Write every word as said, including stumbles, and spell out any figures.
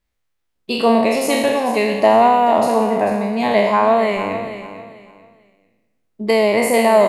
Y como que eso siempre como que evitaba, o sea, como que también me alejaba de, de ver ese lado,